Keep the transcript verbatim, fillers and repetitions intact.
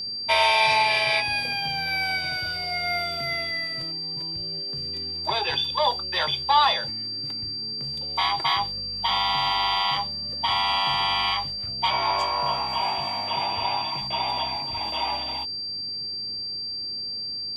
Where there's smoke, there's fire.